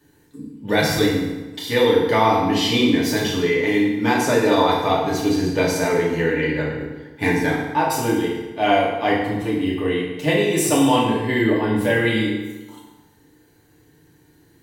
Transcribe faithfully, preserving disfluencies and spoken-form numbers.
wrestling killer, god, machine, essentially. And Matt Sydal, I thought this was his best outing here at A E W, hands down. Absolutely. Uh, I completely agree. Kenny is someone who I'm very...